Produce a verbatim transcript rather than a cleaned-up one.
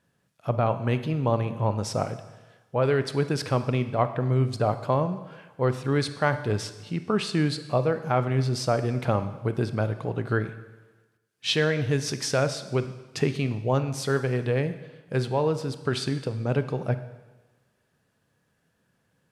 about making money on the side. Whether it's with his company, D R moves dot com, or through his practice, he pursues other avenues of side income with his medical degree. Sharing his success with taking one survey a day, as well as his pursuit of medical excellence.